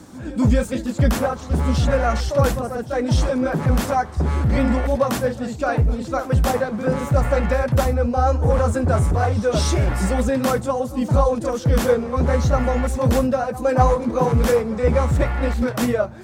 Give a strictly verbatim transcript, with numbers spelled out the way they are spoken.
Du wirst richtig geklatscht, bist du schneller, stolperst als deine Stimme im Takt. Reden du Oberflächlichkeiten, ich frag mich bei deinem Bild, ist das dein Dad, deine Mom oder sind das beide? Shit. So sehen Leute aus, die Frauentausch gewinnen und dein Stammbaum ist wohl runder als mein Augenbrauenring. Digga, fick nicht mit mir.